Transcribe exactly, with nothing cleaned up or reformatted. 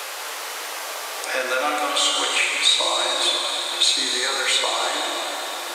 And then I'm going to switch sides to see the other side.